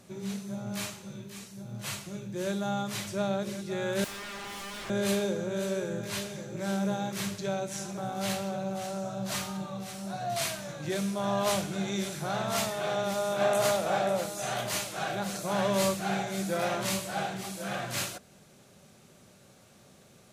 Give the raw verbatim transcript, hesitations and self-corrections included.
دلم تنگه نرنج از من، یه ماهی هست نخوابیدم